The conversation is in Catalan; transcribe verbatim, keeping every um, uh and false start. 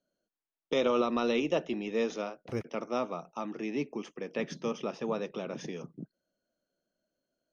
Però la maleïda timidesa retardava amb ridículs pretextos la seua declaració.